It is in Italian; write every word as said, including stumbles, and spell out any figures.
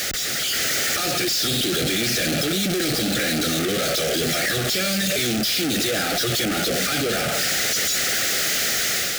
Altre strutture per il tempo libero comprendono l'oratorio parrocchiale e un cineteatro chiamato Agora.